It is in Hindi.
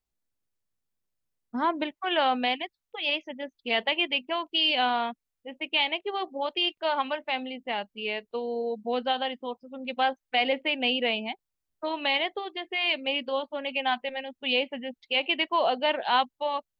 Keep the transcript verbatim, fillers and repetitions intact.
हाँ बिल्कुल, अ, मैंने तो यही सजेस्ट किया था कि देखो कि अ, जैसे क्या है ना कि वो बहुत ही एक हम्बल फैमिली से आती है, तो बहुत ज्यादा रिसोर्सेस उनके पास पहले से ही नहीं रहे हैं। तो मैंने तो जैसे मेरी दोस्त होने के नाते मैंने उसको यही सजेस्ट किया कि देखो, अगर आप